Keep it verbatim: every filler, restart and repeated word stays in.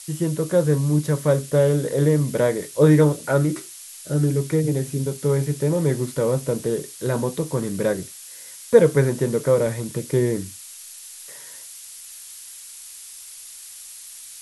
sí siento que hace mucha falta el, el embrague. O digamos, a mí, a mí lo que viene siendo todo ese tema me gusta bastante la moto con embrague. Pero pues entiendo que habrá gente que